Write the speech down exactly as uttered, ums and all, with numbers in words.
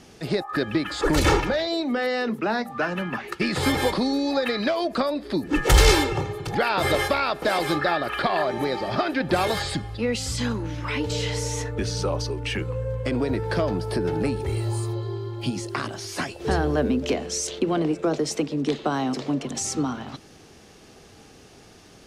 hit the big screen. Main man, Black Dynamite. He's super cool and he know kung fu. Drives a five thousand dollar car and wears a one hundred dollar suit. You're so righteous. This is also true. And when it comes to the ladies, he's out of sight. Uh, let me guess. You one of these brothers think you can get by on a wink and a smile.